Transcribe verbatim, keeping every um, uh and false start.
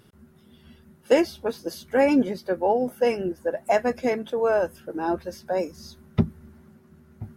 This was the strangest of all things that ever came to Earth from outer space.